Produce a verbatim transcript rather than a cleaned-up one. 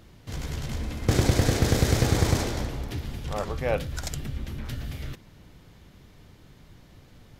Alright, we're good.